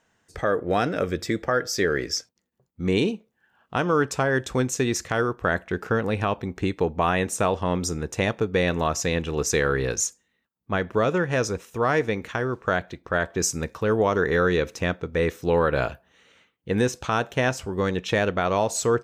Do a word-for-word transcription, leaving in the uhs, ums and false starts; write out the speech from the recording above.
Part one of a two-part series. Me? I'm a retired Twin Cities chiropractor currently helping people buy and sell homes in the Tampa Bay and Los Angeles areas. My brother has a thriving chiropractic practice in the Clearwater area of Tampa Bay, Florida. In this podcast, we're going to chat about all sorts